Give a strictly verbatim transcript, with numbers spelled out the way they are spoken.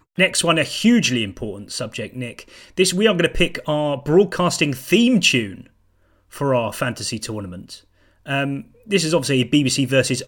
Next one, a hugely important subject, Nick. This we are going to pick our broadcasting theme tune for our fantasy tournament. Um, this is obviously a B B C versus